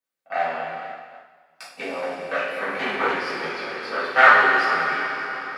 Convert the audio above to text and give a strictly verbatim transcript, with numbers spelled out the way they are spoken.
Um, you know, but for me, really significant. So it's probably just going to be